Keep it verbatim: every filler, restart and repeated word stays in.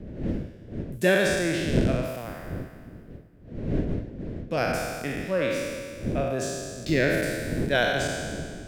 devastation of fire. But in place of this gift that